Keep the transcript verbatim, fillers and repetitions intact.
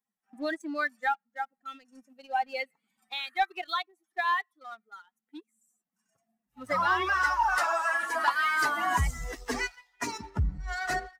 If you want to see more, drop drop a comment, give me some video ideas. And don't forget to like and subscribe to Lauren Vlogs. Peace. I'm going to say bye. Bye.